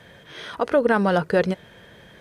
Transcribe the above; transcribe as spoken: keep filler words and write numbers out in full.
A programmal a környezetvédelmi